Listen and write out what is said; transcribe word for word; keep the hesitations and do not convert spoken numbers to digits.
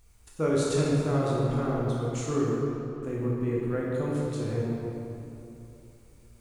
If those ten thousand pounds were true, they would be a great comfort to him.